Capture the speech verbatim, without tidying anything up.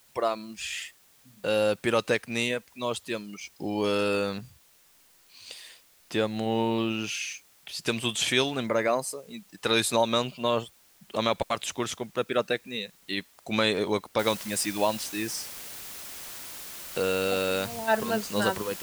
comprámos uh, pirotecnia, porque nós temos o uh, temos temos o desfile em Bragança e, e tradicionalmente nós a maior parte dos cursos compra pirotecnia e como é, o apagão tinha sido antes disso, uh, pronto, nós aproveitamos.